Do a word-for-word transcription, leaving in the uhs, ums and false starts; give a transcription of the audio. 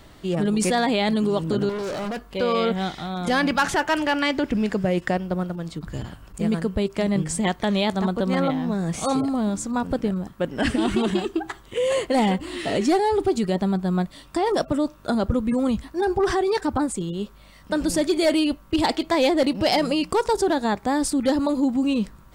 Iya, belum bisa lah ya, nunggu waktu dulu. Betul. Okay. Jangan dipaksakan karena itu demi kebaikan teman-teman juga. Demi ya kan? Kebaikan dan hmm. kesehatan ya teman-teman ya. Lemes. Lemes, semaput ya Mbak. Benar. Nah, jangan lupa juga teman-teman, kalian nggak perlu nggak perlu bingung nih. enam puluh harinya kapan sih? Tentu hmm. saja dari pihak kita ya, dari P M I Kota Surakarta sudah menghubungi